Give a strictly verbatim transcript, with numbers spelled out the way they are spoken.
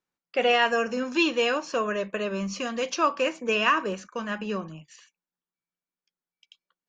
Creador de un video sobre prevención de choques de aves con aviones.